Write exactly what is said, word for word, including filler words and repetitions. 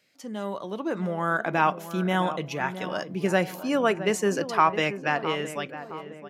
To know a little bit more about female ejaculate, because I feel like this is a topic that is like